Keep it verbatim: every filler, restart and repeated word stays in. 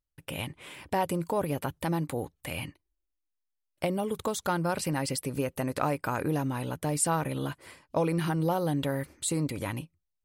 päätin korjata tämän puutteen. En ollut koskaan varsinaisesti viettänyt aikaa ylämailla tai saarilla, olinhan Lallander syntyjäni.